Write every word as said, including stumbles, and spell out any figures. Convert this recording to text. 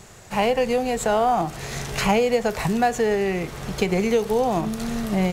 가해를 이용해서 가해에서 단맛을 이렇게 내려고 음. 예,